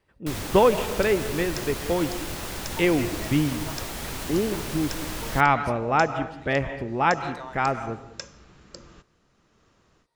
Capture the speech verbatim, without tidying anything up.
Uns dois, três meses depois, eu vi um dos cabas lá de perto, lá de casa,